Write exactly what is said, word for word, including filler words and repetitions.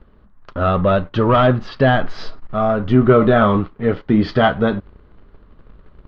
Uh, but derived stats uh, do go down if the stat that